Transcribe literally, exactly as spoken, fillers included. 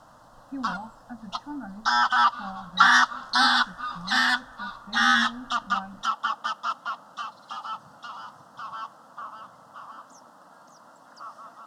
He was as a journalist for the Institute of Daily Life.